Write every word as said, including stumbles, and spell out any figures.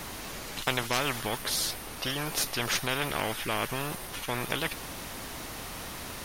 Eine Wallbox dient dem schnellen Aufladen von Elektro